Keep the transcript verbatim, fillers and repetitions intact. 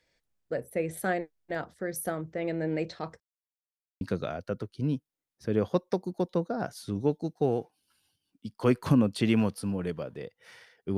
let's say sign up for something and then they talk 何かがあったときに、それをほっとくことがすごくこう一個一個の塵も積もればで